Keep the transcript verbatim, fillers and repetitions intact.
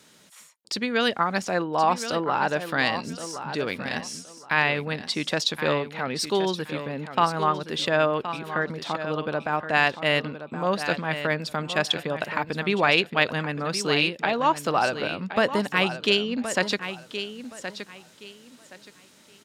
To be really honest, I lost really a lot honest, of friends lot doing of friends this. I doing went this. to Chesterfield went County to Schools. Chesterfield if you've been County following along with the show, you've heard me talk a little bit about that. And most of my friends from Chesterfield that happen to be white, white women mostly, I lost a lot of them. But then I gained such a